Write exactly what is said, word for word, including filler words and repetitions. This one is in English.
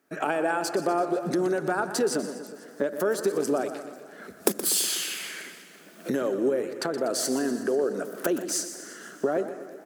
I had asked about doing a baptism. At first it was like, no way. Talk about a slammed door in the face, right?